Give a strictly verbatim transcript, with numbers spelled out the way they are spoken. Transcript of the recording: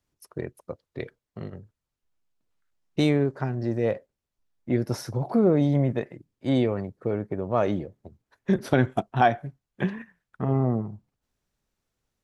机使って。うん。っていう感じで言うと、すごくいい意味で、いいように聞こえるけど、まあいいよ。それは、はい。うん。